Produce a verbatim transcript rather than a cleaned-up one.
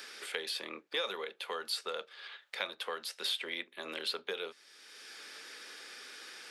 facing the other way towards the kind of towards the street, and there's a bit of